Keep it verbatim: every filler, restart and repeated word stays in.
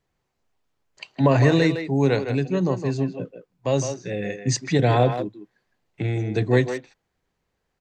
uma releitura, releitura não, fez um base, é, inspirado em The Great